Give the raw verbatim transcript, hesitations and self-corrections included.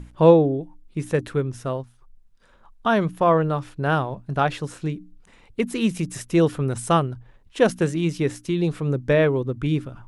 "Oh," he said to himself, "I am far enough now, and I shall sleep. It's easy to steal from the sun, just as easy as stealing from the bear or the beaver."